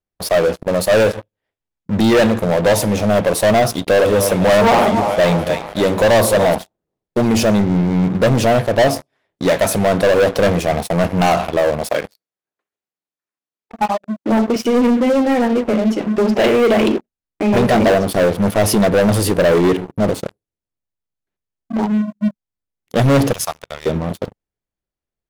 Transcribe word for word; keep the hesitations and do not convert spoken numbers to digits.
Aires. Buenos Aires viven como doce millones de personas y todos los días se mueven veinte. Y en Córdoba somos un millón y dos millones capaz, y acá se mueven todos los días tres millones, o sea, no es nada al lado de Buenos Aires. No, pues sí, hay una gran diferencia. ¿Te gusta vivir ahí? Me encanta Buenos Aires, me fascina, pero no sé si para vivir, no lo sé. Es muy estresante la vida en Buenos Aires.